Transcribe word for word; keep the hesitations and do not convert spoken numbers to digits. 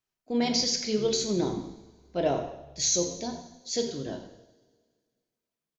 Comença a escriure el seu nom, però, de sobte, s'atura.